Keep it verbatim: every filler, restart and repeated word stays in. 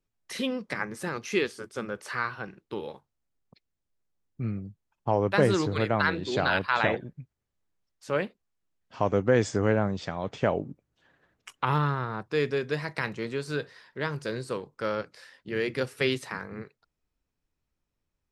听感上确实真的差很多。嗯，好的贝斯会让你想要跳舞。Sorry， 好的贝斯会让你想要跳舞。啊，对对对，它感觉就是让整首歌有一个非常